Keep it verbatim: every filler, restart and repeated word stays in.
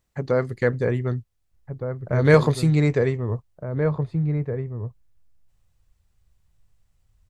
هتبقى بكام تقريبا؟ هتبقى آه بكام مية وخمسين تقريبا؟ جنيه تقريبا. اه آه مية وخمسين جنيه تقريبا اه